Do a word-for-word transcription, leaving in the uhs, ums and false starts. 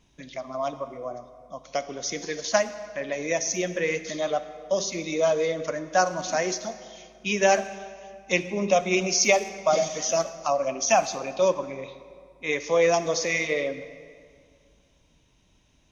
del carnaval, porque bueno, obstáculos siempre los hay, pero la idea siempre es tener la posibilidad de enfrentarnos a eso y dar el puntapié inicial para empezar a organizar, sobre todo porque eh, fue dándose... Eh,